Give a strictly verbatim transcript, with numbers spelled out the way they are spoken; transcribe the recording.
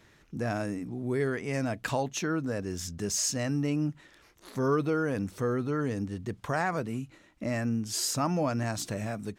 Uh, we're in a culture that is descending further and further into depravity, and someone has to have the